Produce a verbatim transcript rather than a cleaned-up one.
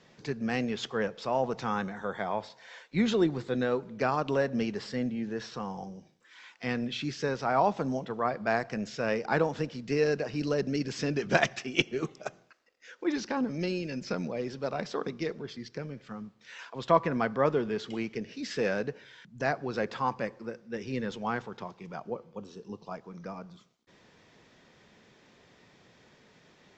manuscripts all the time at her house, usually with the note, "God led me to send you this song." And she says, I often want to write back and say, "I don't think he did. He led me to send it back to you." Which is kind of mean in some ways, but I sort of get where she's coming from. I was talking to my brother this week, and he said that was a topic that, that he and his wife were talking about. What, what does it look like when God's